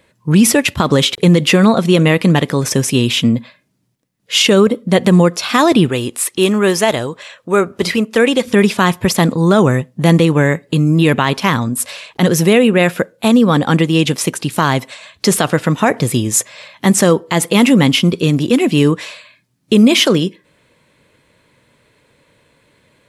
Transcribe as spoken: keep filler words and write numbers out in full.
research published in the Journal of the American Medical Association showed that the mortality rates in Roseto were between thirty to thirty-five percent lower than they were in nearby towns. And it was very rare for anyone under the age of sixty-five to suffer from heart disease. And so, as Andrew mentioned in the interview, initially,